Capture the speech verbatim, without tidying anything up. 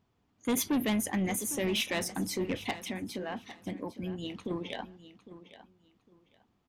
This prevents unnecessary stress onto your pet tarantula when opening the enclosure.